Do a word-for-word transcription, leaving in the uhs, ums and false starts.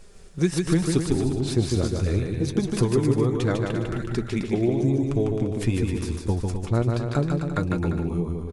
This principle, since that day, has been thoroughly worked out in practically all the important fields of both the plant and animal world.